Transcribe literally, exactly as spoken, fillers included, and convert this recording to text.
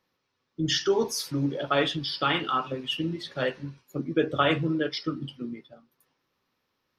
In Sturzflut erreichen Steinadler Geschwindigkeiten von über dreihundert Stundenkilometer.